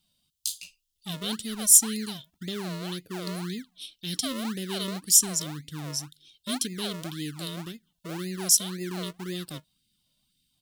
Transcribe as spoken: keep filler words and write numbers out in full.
Abantu abasinga bawummula ku Wamunyi ate abamu babeera mu kusinza Mutonzi anti Bayibuli egamba olongoosa ng'olunaku lwakati.